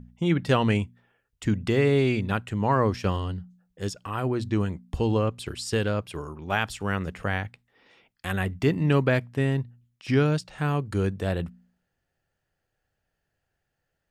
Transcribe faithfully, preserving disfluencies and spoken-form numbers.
He would tell me, today, not tomorrow, Sean, as I was doing pull-ups or sit-ups or laps around the track. And I didn't know back then just how good that had